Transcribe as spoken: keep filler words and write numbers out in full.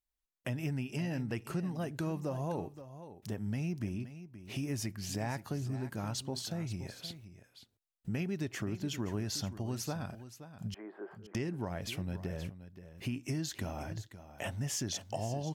And in the end, they couldn't let go of the hope that maybe he is exactly who the Gospels say he is. Maybe the truth is really as simple as that. Jesus did rise from the dead. He is God, and this is all